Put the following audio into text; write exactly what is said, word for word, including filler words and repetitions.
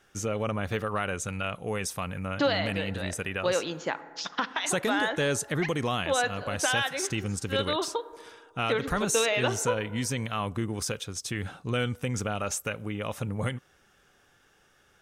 He's uh, one of my favorite writers and uh, always fun in the, in the many interviews that he does. 我有印象. Second, there's Everybody Lies uh, by Seth Stephens-Davidowitz. Uh, the premise is uh, using our Google searches to learn things about us that we often won't